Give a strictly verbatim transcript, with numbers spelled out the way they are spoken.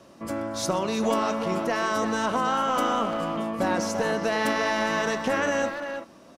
Slowly walking down the hall, faster than a cannon.